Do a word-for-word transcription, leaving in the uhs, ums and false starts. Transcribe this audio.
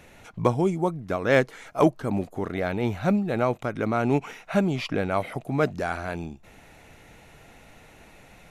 بەهۆی وەک دەڵێت ئەو کەم و کوڕیانەی هەم لە ناو پەرلەمان و هەمیش لە ناو حکوومەتدا هەن.